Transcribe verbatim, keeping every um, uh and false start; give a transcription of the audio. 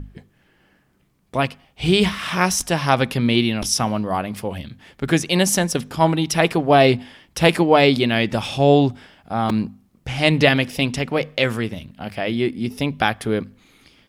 Like, he has to have a comedian or someone writing for him, because in a sense of comedy, take away, take away, you know, the whole um, pandemic thing, take away everything. Okay, you you think back to it.